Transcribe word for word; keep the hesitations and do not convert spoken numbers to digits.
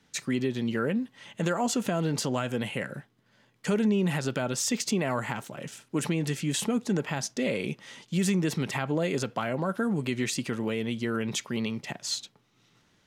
excreted in urine, and they're also found in saliva and hair. Codeine has about a sixteen hour half-life, which means if you've smoked in the past day, using this metabolite as a biomarker will give your secret away in a urine screening test.